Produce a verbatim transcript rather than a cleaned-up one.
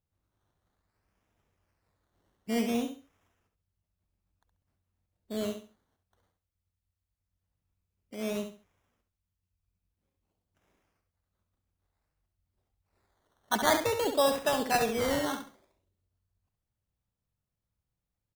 Vedi? Re. Re. A parte che costa un casino.